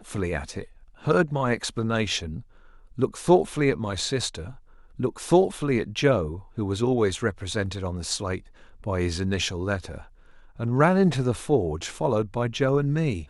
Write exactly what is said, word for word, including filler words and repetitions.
thoughtfully at it, heard my explanation, looked thoughtfully at my sister, looked thoughtfully at Joe, who was always represented on the slate by his initial letter, and ran into the forge followed by Joe and me.